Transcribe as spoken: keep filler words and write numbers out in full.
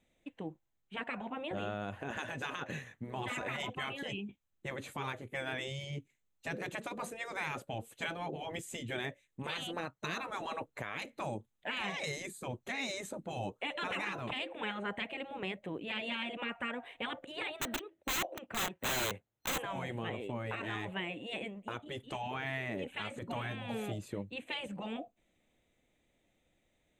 E tu? Já acabou pra mim ali. Ah, já- Já nossa, ei, acabou pra pior mim que ali. eu vou te falar que aquele ali. tinha- Eu tinha todo passarinho delas, pô, tirando o, o homicídio, né? Mas Sim. mataram meu mano Kaito? Que É. é isso? Que é isso, pô? Eu, eu Tá tava ligado? ok com elas até aquele momento. E aí, aí eles mataram. Ela e ainda brincou com o Kaito. É. Ah, Foi, não, mano, velho. foi. Ah, não, É. velho. E, e, A e, Pitó e- e é. A fez Pitó é Gon. difícil. E fez Gon.